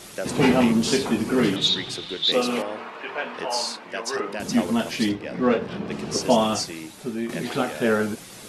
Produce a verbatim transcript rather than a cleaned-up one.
That's three hundred sixty degrees. Streaks of good baseball. So, it's that's that's how it comes together. The consistency to the exact area.